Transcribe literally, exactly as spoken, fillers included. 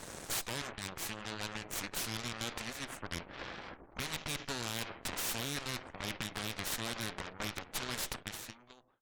start being single, and it's, it's really not easy for them. Many people are decided, maybe they decided or made a choice to be single